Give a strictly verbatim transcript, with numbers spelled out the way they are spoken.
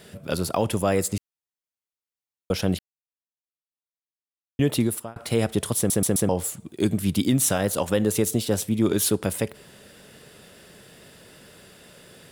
Also das Auto war jetzt nicht wahrscheinlich Community gefragt, hey, habt ihr trotzdem auf irgendwie die Insights, auch wenn das jetzt nicht das Video ist, so perfekt